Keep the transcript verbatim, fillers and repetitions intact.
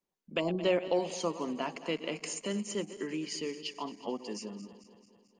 Bender also conducted extensive research on autism.